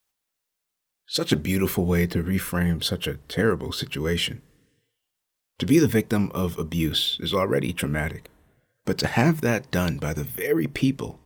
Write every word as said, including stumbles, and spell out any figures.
Such a beautiful way to reframe such a terrible situation. To be the victim of abuse is already traumatic, but to have that done by the very people